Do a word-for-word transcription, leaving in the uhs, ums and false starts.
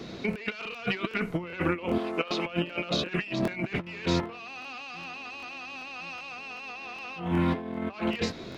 de la radio del pueblo, las mañanas se visten de fiesta. Aquí está.